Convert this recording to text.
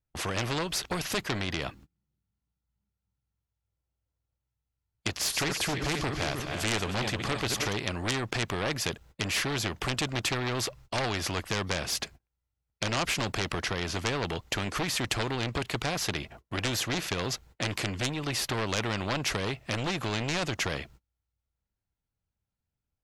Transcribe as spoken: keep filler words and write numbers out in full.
For envelopes or thicker media. Its straight-through paper path via the multi-purpose tray and rear paper exit ensures your printed materials always look their best. An optional paper tray is available to increase your total input capacity, reduce refills, and conveniently store letter in one tray and legal in the other tray.